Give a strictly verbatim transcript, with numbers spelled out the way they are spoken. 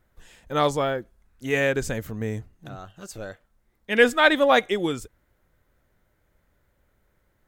And I was like, yeah, this ain't for me. Uh, that's fair. And it's not even like it was